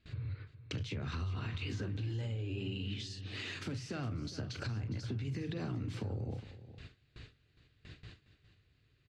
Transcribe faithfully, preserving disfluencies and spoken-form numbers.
But your heart is ablaze. For some, such kindness would be their downfall.